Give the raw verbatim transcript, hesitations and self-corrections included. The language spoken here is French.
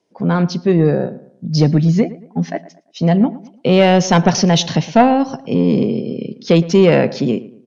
qu'on a un petit peu euh, diabolisé, en fait, finalement. Et euh, c'est un personnage très fort et qui a été, euh, qui est